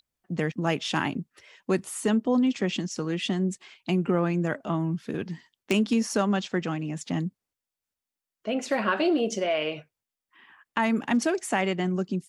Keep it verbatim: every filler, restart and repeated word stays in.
their light shine with simple nutrition solutions and growing their own food. Thank you so much for joining us, Jen. Thanks for having me today. I'm I'm so excited and looking